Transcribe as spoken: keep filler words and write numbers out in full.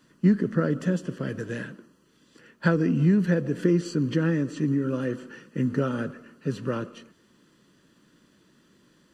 You could probably testify to that. How that you've had to face some giants in your life and God has brought you.